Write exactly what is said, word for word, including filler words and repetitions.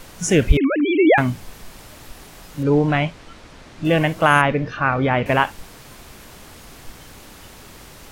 สื่อพิมพ์ยังรู้ไหมเรื่องนั้นกลายเป็นข่าวใหญ่ไปละ